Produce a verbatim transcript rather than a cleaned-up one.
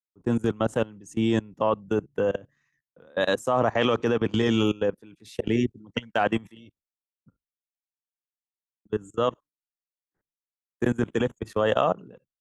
وتنزل مثلا البسين، تقعد ت- آه، سهرة حلوة كده بالليل في في الشاليه في المكان اللي انت قاعدين فيه. بالظبط. تنزل تلف شوية اه.